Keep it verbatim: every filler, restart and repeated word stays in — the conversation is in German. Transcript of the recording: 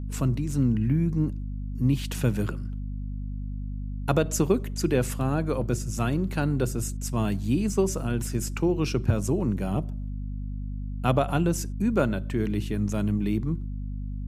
von diesen Lügen nicht verwirren. Aber zurück zu der Frage, ob es sein kann, dass es zwar Jesus als historische Person gab, aber alles Übernatürliche in seinem Leben